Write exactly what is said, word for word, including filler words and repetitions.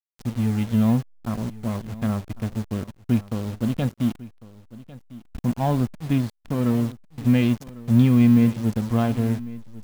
to the original. Uh, well, we cannot because it were prequels, but you can see from all of these photos, it made a new image with a brighter